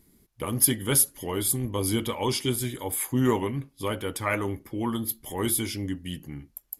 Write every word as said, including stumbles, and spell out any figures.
Danzig-Westpreußen basierte ausschließlich auf früheren, seit der Teilung Polens preußischen Gebieten.